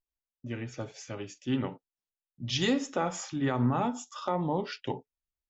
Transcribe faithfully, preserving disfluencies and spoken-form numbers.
diris la servistino. Ĝi estas lia majstra moŝto.